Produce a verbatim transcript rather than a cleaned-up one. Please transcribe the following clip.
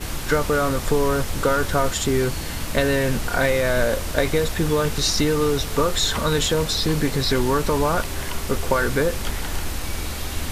drop it on the floor, guard talks to you, and then I uh, I guess people like to steal those books on the shelves too because they're worth a lot, or quite a bit.